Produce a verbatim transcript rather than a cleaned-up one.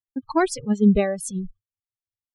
Of course it was embarrassing.